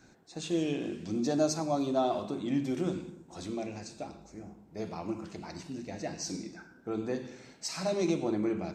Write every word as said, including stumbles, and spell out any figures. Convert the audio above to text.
사실 문제나 상황이나 어떤 일들은 거짓말을 하지도 않고요. 내 마음을 그렇게 많이 힘들게 하지 않습니다. 그런데 사람에게 보냄을 받은